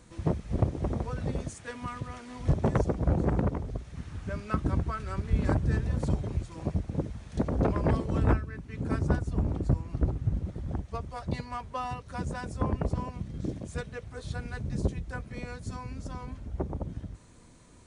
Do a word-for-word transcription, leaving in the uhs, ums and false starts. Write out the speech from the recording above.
Police them a run with this something. Them knock upon me and tell you something something. Mama wanna red because of something something. Papa in my ball cause of something something. Said depression at the street appear something something.